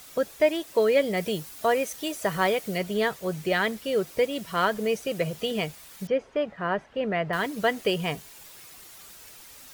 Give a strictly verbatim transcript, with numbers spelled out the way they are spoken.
उत्तरी कोयल नदी और इसकी सहायक नदियाँ उद्यान के उत्तरी भाग में से बहती हैं, जिससे घास के मैदान बनते हैं।